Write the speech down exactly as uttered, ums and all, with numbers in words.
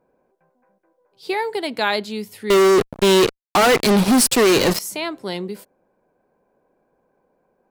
Here I'm going to guide you through the art and history of sampling before